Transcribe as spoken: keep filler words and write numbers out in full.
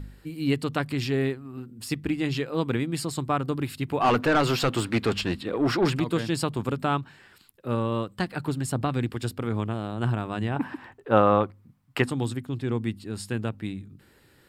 je to také, že si prídem, že dobre, vymyslel som pár dobrých vtipov, ale teraz už sa tu zbytočne, už, už zbytočne okay. sa tu vrtám. Uh, tak, ako sme sa bavili počas prvého na, nahrávania, uh, keď som bol zvyknutý robiť stand-upy